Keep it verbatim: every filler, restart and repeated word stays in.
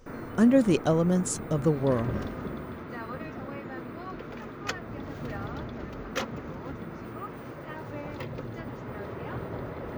Under the Elements of the World.